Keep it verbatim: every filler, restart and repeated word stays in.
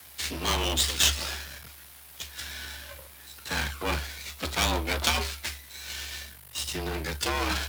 Мама услышала. Так, вот, потолок готов. Стена готова.